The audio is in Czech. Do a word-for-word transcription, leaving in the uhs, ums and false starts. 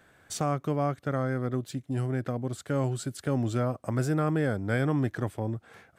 Sáková, která je vedoucí knihovny Táborského husitského muzea, a mezi námi je nejenom mikrofon,